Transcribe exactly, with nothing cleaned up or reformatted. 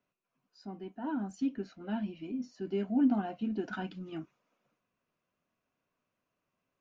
Son départ ainsi que son arrivée se déroulent dans la ville de Draguignan.